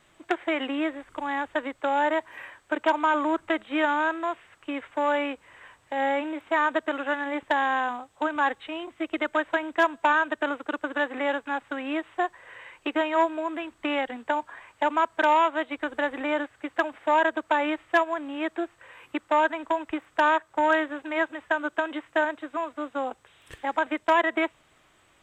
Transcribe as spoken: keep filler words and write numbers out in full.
Muito felizes com essa vitória, porque é uma luta de anos que foi é, iniciada pelo jornalista Rui Martins e que depois foi encampada pelos grupos brasileiros na Suíça e ganhou o mundo inteiro. Então, é uma prova de que os brasileiros que estão fora do país são unidos e podem conquistar coisas mesmo estando tão distantes uns dos outros. É uma vitória desse